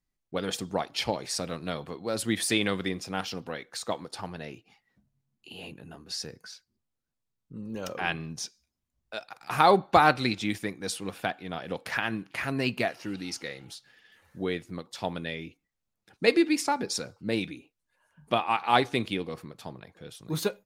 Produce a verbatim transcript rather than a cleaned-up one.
Whether it's the right choice, I don't know. But as we've seen over the international break, Scott McTominay, he ain't a number six. No. And uh, how badly do you think this will affect United? Or can can they get through these games with McTominay? Maybe it'd be Sabitzer, maybe. But I, I think he'll go for McTominay, personally. Well, so